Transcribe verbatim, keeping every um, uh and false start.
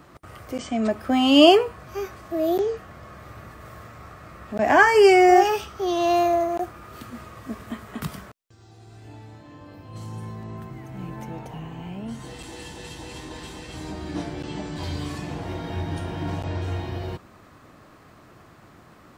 Do you say McQueen? McQueen. Where are you? Here.